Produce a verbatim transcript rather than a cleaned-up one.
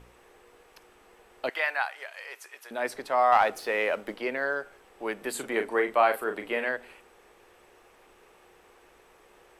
Again, uh, it's, it's a nice guitar. I'd say a beginner would, this would be a great buy for a beginner.